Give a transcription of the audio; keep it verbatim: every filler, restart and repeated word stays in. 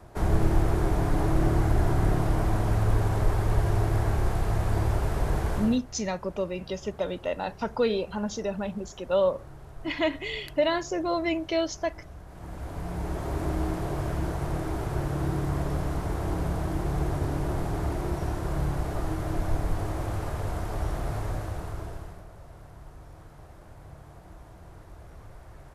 ニッチなことを勉強してたみたいなかっこいい話ではないんですけどフランス語を勉強したく